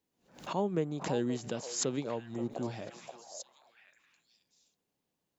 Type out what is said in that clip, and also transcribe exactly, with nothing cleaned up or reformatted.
How many calories does serving of Muruku have?